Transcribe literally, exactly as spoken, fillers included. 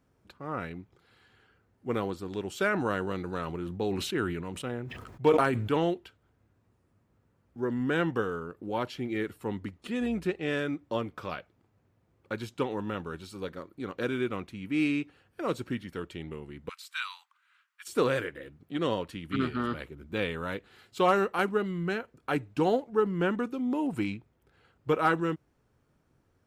time when I was a little samurai running around with his bowl of cereal, you know what I'm saying? But I don't remember watching it from beginning to end uncut. I just don't remember. It just is like, a, you know, edited on T V. I know it's a P G thirteen movie, but still, it's still edited. You know how T V mm-hmm. is back in the day, right? So I, I remember, I don't remember the movie, but I remember